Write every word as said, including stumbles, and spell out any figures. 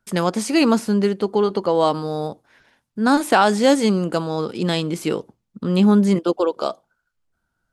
ですね。私が今住んでるところとかはもう、なんせアジア人がもういないんですよ。日本人どころか。